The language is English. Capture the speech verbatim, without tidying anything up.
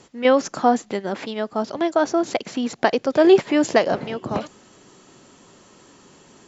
male's course than a female course oh my god so sexist but it totally feels like a male course